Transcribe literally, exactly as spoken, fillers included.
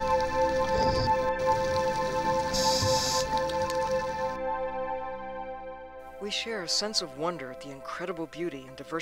We share a sense of wonder at the incredible beauty and diversity